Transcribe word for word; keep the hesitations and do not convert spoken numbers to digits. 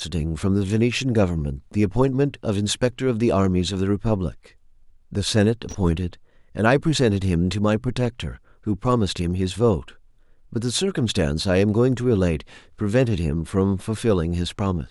soliciting from the Venetian government the appointment of Inspector of the Armies of the Republic. The Senate appointed, and I presented him to my protector, who promised him his vote. But the circumstance I am going to relate prevented him from fulfilling his promise.